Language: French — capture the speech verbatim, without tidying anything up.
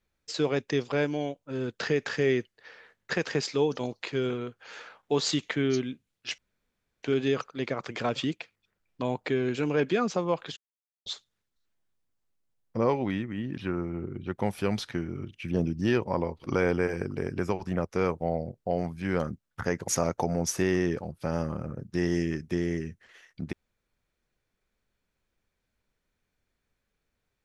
Ça aurait été vraiment euh, très, très, très, très slow. Donc, euh, aussi que je peux dire les cartes graphiques. Donc, euh, j'aimerais bien savoir que... Alors oui, oui, je, je confirme ce que tu viens de dire. Alors, les, les, les, les ordinateurs ont, ont vu un très grand... Ça a commencé, enfin, euh, des, des,